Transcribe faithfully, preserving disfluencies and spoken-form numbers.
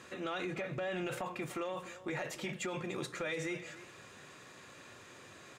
At night, you get burning the fucking floor. We had to keep jumping. It was crazy.